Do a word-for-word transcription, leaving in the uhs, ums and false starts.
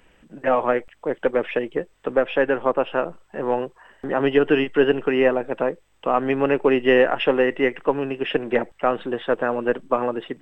দেওয়া হয় কয়েকটা ব্যবসায়ীকে। তো ব্যবসায়ীদের হতাশা, এবং আমি যেহেতু রিপ্রেজেন্ট করি এই এলাকাটায়, তো আমি মনে করি যে আসলে এটি একটা কমিউনিকেশন গ্যাপ কাউন্সিলের সাথে আমাদের বাংলাদেশি